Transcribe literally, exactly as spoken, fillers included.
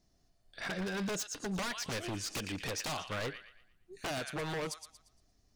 That's, blacksmith is going to be pissed off, right? Yeah, it's one more...